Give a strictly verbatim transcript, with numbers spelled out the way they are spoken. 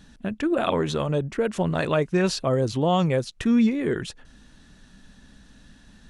And two hours on a dreadful night like this are as long as two years.